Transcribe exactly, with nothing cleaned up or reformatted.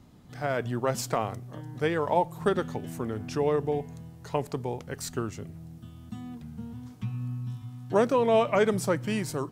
pad you rest on. They are all critical for an enjoyable, comfortable excursion. Rental items like these are